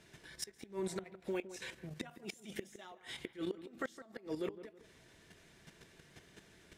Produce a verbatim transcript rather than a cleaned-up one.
sixteen bones, nine points. Definitely seek us out if you're looking for something a little different.